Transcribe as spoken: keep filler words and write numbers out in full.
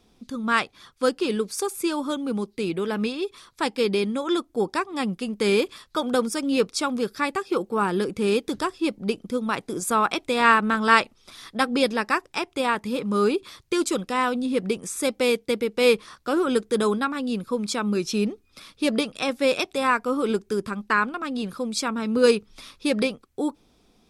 thương mại với kỷ lục xuất siêu hơn mười một tỷ đô la Mỹ, phải kể đến nỗ lực của các ngành kinh tế, cộng đồng doanh nghiệp trong việc khai thác hiệu quả lợi thế từ các hiệp định thương mại tự do ép tê a mang lại. Đặc biệt là các ép tê a thế hệ mới, tiêu chuẩn cao như hiệp định xê pê tê pê pê có hiệu lực từ đầu năm hai nghìn không trăm mười chín. Hiệp định e vê ép tê a có hiệu lực từ tháng tám năm hai nghìn không trăm hai mươi. Hiệp định u